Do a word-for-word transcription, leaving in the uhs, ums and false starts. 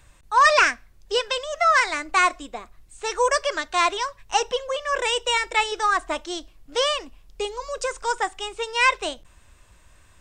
Hola, bienvenido a la Antártida. Seguro que Macario, el pingüino rey, te ha traído hasta aquí. Ven, tengo muchas cosas que enseñarte.